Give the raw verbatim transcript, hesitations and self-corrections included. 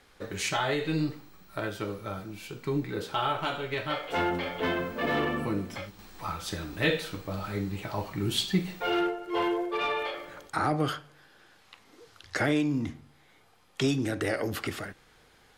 Bescheiden, also ein dunkles Haar hat er gehabt und war sehr nett, war eigentlich auch lustig. Aber kein Gegner, der aufgefallen.